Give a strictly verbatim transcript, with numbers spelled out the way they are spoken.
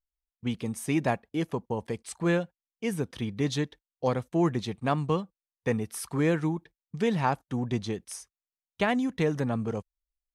We can say that if a perfect square is a three-digit or a four-digit number, then its square root will have two digits. Can you tell the number of